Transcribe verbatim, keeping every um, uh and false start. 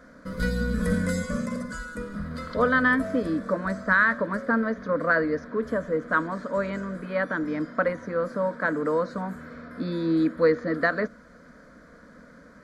Hola Nancy, ¿cómo está? ¿Cómo están nuestros radioescuchas? Estamos hoy en un día también precioso, caluroso, y pues darles